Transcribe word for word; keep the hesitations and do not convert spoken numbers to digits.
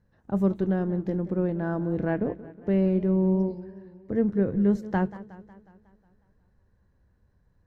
Afortunadamente no probé nada muy raro, pero, por ejemplo, los tacos.